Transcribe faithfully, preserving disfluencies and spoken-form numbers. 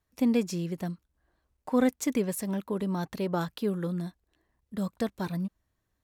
ത്തിന്റെ ജീവിതം കുറച്ച് ദിവസങ്ങൾ കൂടി മാത്രേ ബാക്കിയുള്ളൂന്ന് ഡോക്ടർ പറഞ്ഞു.